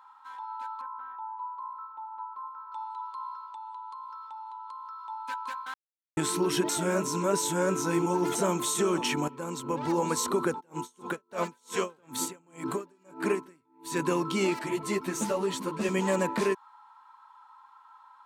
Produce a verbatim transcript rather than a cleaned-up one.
Слушать Свензема, Свенза и молодцам все. Чемодан с баблом, и сколько там, сука, там все. Все мои годы накрыты, все долги и кредиты, столы, что для меня накрыты.